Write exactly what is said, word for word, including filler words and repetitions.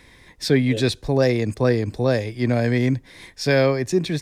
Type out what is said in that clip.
So you yeah. just play and play and play, you know what I mean? So it's interesting.